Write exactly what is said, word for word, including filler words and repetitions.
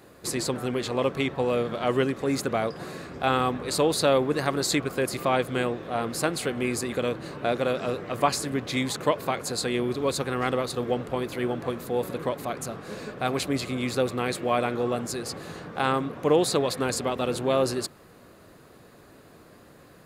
It's something which a lot of people are, are really pleased about. Um, it's also, with it having a super thirty-five mil um, sensor, it means that you've got a uh, got a, a vastly reduced crop factor. So you're we're talking around about sort of one point three, one point four for the crop factor, uh, which means you can use those nice wide-angle lenses. Um, but also, what's nice about that as well is it's